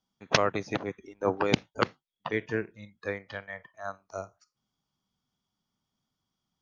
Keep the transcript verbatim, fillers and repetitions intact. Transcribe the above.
participate in the web, the better in the internet and the